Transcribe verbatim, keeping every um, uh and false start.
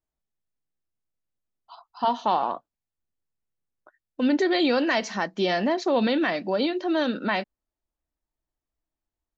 好好，我们这边有奶茶店，但是我没买过，因为他们买